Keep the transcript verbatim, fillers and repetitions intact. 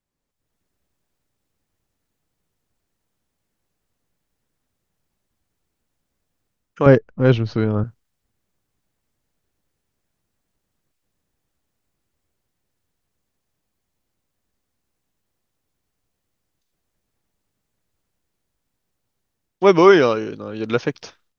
Ouais, ouais, je me souviens. Ouais. Ouais, bah oui, il y a, non, il y a de l'affect.